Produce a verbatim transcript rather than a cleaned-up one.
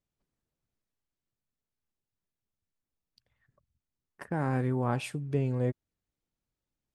Cara, eu acho bem legal.